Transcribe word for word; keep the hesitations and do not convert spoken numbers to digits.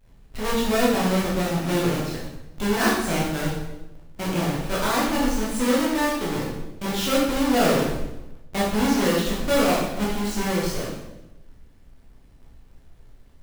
to which may have never been the answer. Do not say no again, for I have sincerely loved you, and should be loath at these words to quarrel with you seriously.